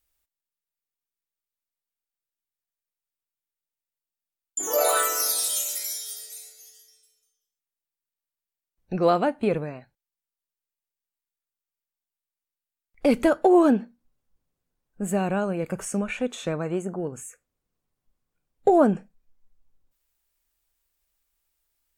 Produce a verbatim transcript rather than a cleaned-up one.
Глава первая. «Это он!» – заорала я, как сумасшедшая, во весь голос. «Он!»